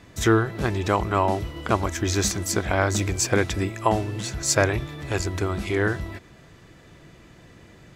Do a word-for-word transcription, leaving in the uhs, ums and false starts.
and you don't know how much resistance it has, you can set it to the ohms setting as I'm doing here.